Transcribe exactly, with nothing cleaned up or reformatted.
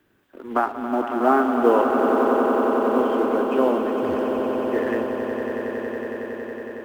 ma motivando le nostre ragioni, che